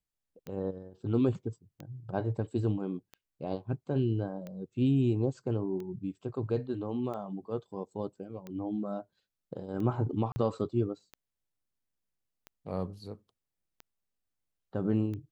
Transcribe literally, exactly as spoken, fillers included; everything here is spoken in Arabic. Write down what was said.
آه، في إن هم يختفوا فاهم؟ بعد تنفيذ المهمة. يعني حتى إن آه، في ناس كانوا بيفتكروا بجد إن هم مجرد خرافات فاهم، أو إن هم آه، محض محض أساطير بس. اه بالظبط. طب